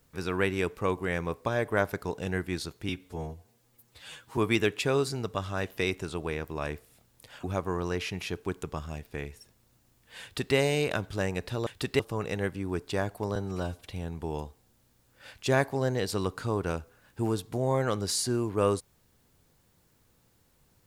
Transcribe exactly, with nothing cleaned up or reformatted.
is a radio program of biographical interviews of people who have either chosen the Baha'i Faith as a way of life, who have a relationship with the Baha'i Faith. Today, I'm playing a tele- telephone interview with Jacqueline Left Hand Bull. Jacqueline is a Lakota who was born on the Sioux Rose.